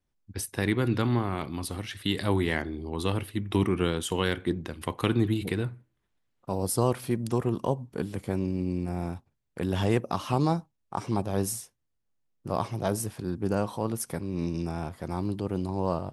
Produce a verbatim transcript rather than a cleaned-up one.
بس تقريبا ده ما ما ظهرش فيه قوي، يعني هو ظهر فيه بدور صغير جدا، فكرني بيه كده. هو ظهر فيه بدور الأب اللي كان اللي هيبقى حما أحمد عز. لو أحمد عز في البداية خالص كان كان عامل دور إن هو